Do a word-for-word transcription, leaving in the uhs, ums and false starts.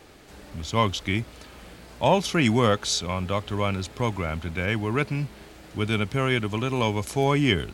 Mussorgsky. All three works on Doctor Reiner's program today were written within a period of a little over four years.